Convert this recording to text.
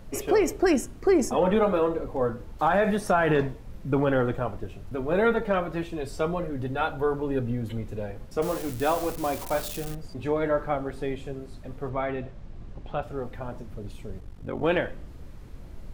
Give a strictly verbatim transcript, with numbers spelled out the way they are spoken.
Please, please, please. I want to do it on my own accord. I have decided the winner of the competition. The winner of the competition is someone who did not verbally abuse me today. Someone who dealt with my questions, enjoyed our conversations, and provided a plethora of content for the stream. The winner